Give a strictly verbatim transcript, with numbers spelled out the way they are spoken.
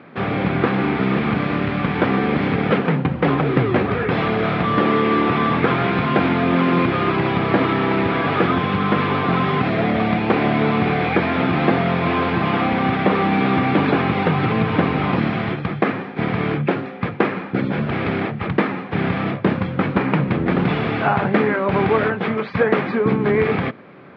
I hear all the words you say to me.